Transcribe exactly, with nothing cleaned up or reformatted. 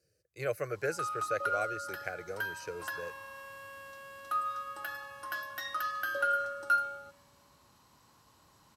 you know, from a business perspective, obviously Patagonia shows that